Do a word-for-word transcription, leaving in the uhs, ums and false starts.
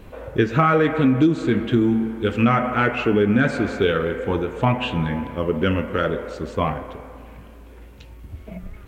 is highly conducive to, if not actually necessary for the functioning of a democratic society.